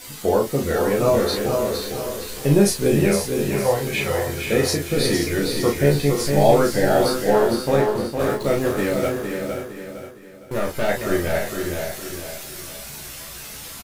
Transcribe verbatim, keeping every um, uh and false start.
for Bavarian Autosport. In this video, I'm going to show you the basic procedures for painting small repairs or replacement parts on your Toyota factory Mac.